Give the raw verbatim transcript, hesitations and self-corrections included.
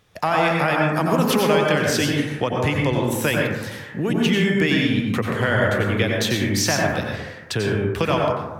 I, I'm, I'm going to throw it out there to see what people think. Would you be prepared when you get to seventy to put up